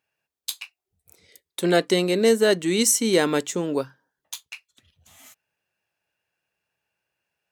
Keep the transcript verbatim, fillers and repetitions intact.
Tunatengeneza juisi ya machungwa.